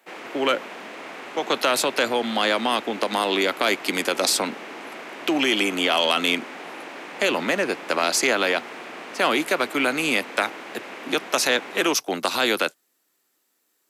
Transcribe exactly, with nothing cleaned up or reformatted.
Kuule, koko tämä sote-homma ja maakuntamalli ja kaikki, mitä tässä on tulilinjalla, niin heillä on menetettävää siellä. Ja se on ikävä kyllä niin, että, että jotta se eduskunta hajotetaan,